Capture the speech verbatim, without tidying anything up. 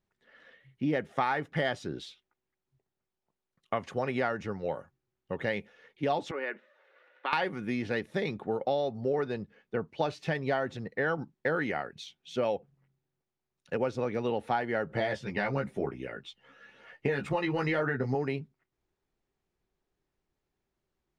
He had five passes of twenty yards or more, okay? He also had five of these, I think, were all more than, they're plus ten yards in air air yards. So it wasn't like a little five-yard pass, and the guy went forty yards. He had a twenty-one-yarder to Mooney.